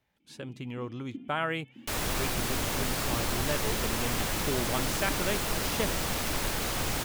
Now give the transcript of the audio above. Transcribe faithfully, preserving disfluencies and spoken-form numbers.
seventeen-year-old Louis Barry reaching the twenty-five level, getting in four one Saturday. Sheffield